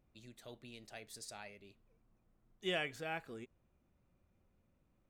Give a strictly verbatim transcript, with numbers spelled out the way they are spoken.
utopian type society. Yeah, exactly.